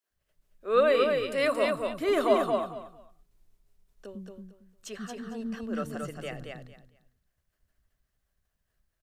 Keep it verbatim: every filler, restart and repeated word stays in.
おい、テホ、テホと自販にたむろさせてある。